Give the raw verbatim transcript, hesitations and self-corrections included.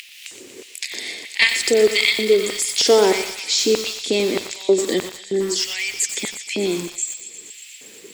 After the end of the strike, she became involved in women's rights campaigns.